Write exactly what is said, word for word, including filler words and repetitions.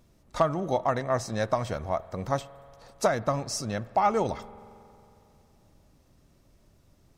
他如果二零二四年当选的话，等他再当四年八六了，